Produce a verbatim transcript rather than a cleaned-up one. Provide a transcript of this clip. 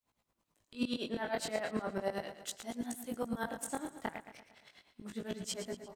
I na razie mamy czternastego marca, tak. Możliwe, że dzisiaj ten